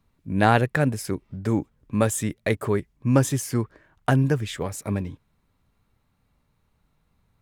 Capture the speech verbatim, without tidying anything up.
ꯅꯥꯔꯀꯥꯟꯗꯁꯨ ꯗꯨ ꯃꯁꯤ ꯑꯩꯈꯣꯏ ꯃꯁꯤꯁꯨ ꯑꯟꯙꯕꯤꯁ꯭ꯋꯥꯁ ꯑꯃꯅꯤ꯫